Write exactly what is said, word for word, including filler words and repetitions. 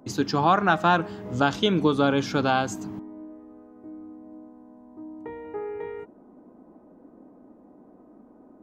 بیست و چهار نفر وخیم گزارش شده است.